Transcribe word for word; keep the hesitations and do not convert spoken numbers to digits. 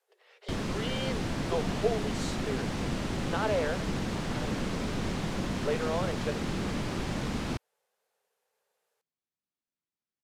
He breathed the Holy Spirit, not air. Later on in Genesis